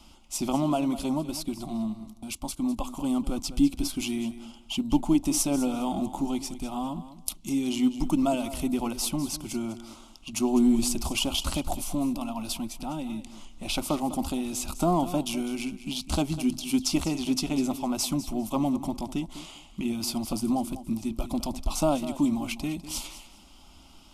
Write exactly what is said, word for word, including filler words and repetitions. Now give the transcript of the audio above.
C'est vraiment mal avec moi parce que dans, je pense que mon parcours est un peu atypique parce que j'ai, j'ai beaucoup été seul en cours, et cetera. Et j'ai eu beaucoup de mal à créer des relations parce que je, j'ai toujours eu cette recherche très profonde dans la relation, et cetera. Et, et à chaque fois que je rencontrais certains, en fait, je, je, je, très vite, je, je, tirais, je tirais les informations pour vraiment me contenter. Mais ceux en face de moi, en fait, n'étaient pas contentés par ça et du coup, ils me rejetaient.